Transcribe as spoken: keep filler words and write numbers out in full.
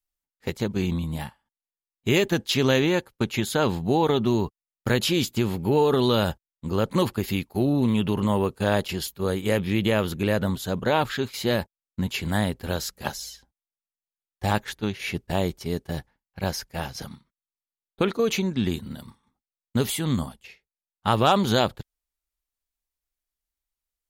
хотя бы и меня. И этот человек, почесав бороду, прочистив горло, глотнув кофейку недурного качества и обведя взглядом собравшихся, начинает рассказ. Так что считайте это рассказом. Только очень длинным, на всю ночь. А вам завтра